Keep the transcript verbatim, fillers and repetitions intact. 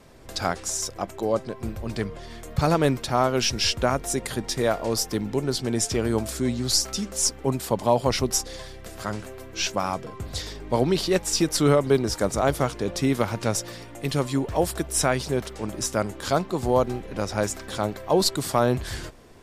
Bundestagsabgeordneten und dem parlamentarischen Staatssekretär aus dem Bundesministerium für Justiz und Verbraucherschutz, Frank Schwabe. Warum ich jetzt hier zu hören bin, ist ganz einfach. Der Tewe hat das Interview aufgezeichnet und ist dann krank geworden, das heißt krank ausgefallen.